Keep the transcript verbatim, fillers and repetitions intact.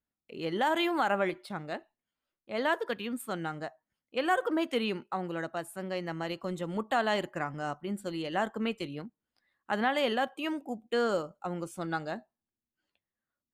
எல்லாரையும் வரவழிச்சாங்க. எல்லாத்துக்கிட்டயும் சொன்னாங்க. எல்லாருக்குமே தெரியும். அவங்களோட பசங்க இந்த மாரி கொஞ்சம் முட்டாளா இருக்கிறாங்க அப்படின்னு சொல்லி எல்லாருக்குமே தெரியும். அதனால எல்லாத்தையும் கூப்ட்டு அவங்க சொன்னாங்க.